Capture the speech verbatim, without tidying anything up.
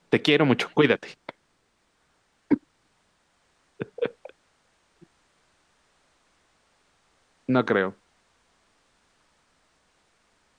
Te quiero mucho, cuídate. No creo.